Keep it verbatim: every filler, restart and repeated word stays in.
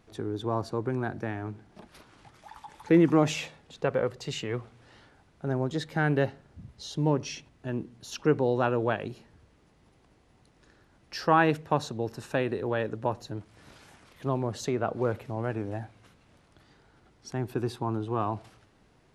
as well, so I'll bring that down. Clean your brush, just dab it over tissue, and then we'll just kind of smudge and scribble that away. Try, if possible, to fade it away at the bottom. You can almost see that working already there. Same for this one as well.